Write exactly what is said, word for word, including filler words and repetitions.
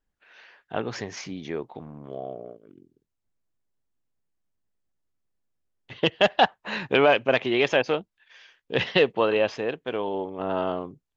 Algo sencillo como... Para que llegues a eso, podría ser, pero... ah,